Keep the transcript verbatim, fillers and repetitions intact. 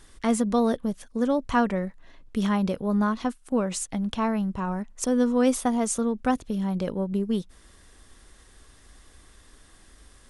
as a bullet with little powder behind it will not have force and carrying power, so the voice that has little breath behind it will be weak.